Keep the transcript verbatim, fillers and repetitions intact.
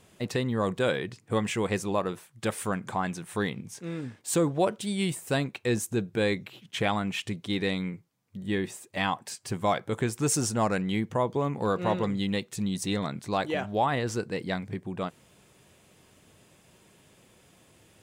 eighteen-year-old dude who I'm sure has a lot of different kinds of friends. Mm. So what do you think is the big challenge to getting youth out to vote? Because this is not a new problem or a problem mm. unique to New Zealand. Like, yeah. why is it that young people don't?